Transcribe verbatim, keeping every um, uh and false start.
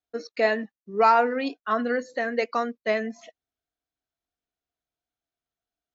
can rarely understand the contents